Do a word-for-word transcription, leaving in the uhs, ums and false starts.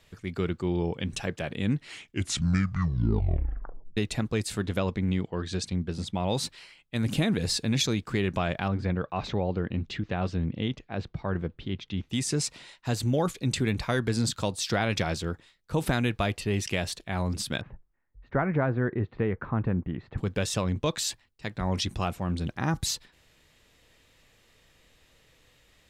quickly go to Google and type that in. It's maybe templates for developing new or existing business models. And the Canvas, initially created by Alexander Osterwalder in two thousand eight as part of a PhD thesis, has morphed into an entire business called Stratagizer, co-founded by today's guest, Alan Smith. Stratagizer is today a content beast with best-selling books, technology platforms, and apps.